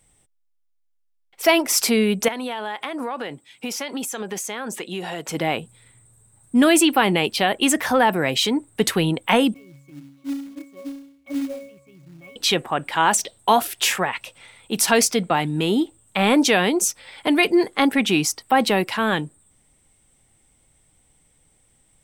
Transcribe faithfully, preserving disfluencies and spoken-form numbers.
Thanks to Daniela and Robin, who sent me some of the sounds that you heard today. Noisy by Nature is a collaboration between A B C and the A B C's nature podcast, Off Track. It's hosted by me, Anne Jones, and written and produced by Joe Kahn.